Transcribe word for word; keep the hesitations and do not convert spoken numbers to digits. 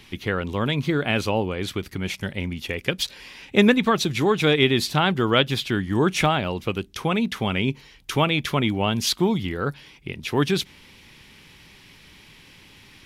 Care and Learning, here as always with Commissioner Amy Jacobs. In many parts of Georgia, it is time to register your child for the twenty twenty twenty twenty-one school year in Georgia's